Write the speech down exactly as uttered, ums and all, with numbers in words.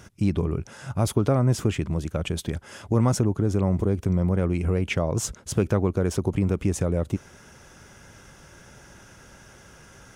idolul. A ascultat la nesfârșit muzica acestuia. Urma să lucreze la un proiect în memoria lui Ray Charles, spectacol care să cuprindă piese ale artistului